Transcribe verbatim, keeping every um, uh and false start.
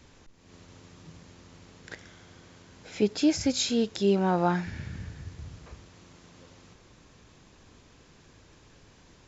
фетисыч екимова